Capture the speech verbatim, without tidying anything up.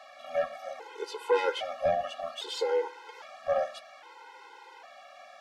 and everything. It's a fraction, it always works the same, but I